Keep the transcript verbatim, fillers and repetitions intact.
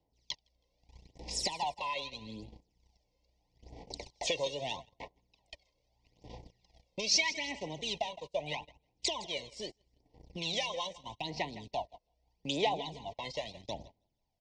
杀到八一零一，所以投资朋友，你现在站在什么地方不重要，重点是你要往什么方向移动，你要往什么方向移动。